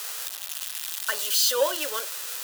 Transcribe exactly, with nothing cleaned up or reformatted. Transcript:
Are you sure you want...